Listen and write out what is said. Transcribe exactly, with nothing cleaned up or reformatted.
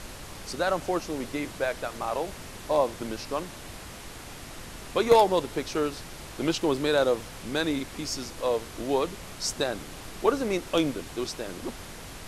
So that, unfortunately, we gave back that model of the Mishkan. But you all know the pictures. The Mishkan was made out of many pieces of wood standing. What does it mean, oimdim? They were standing.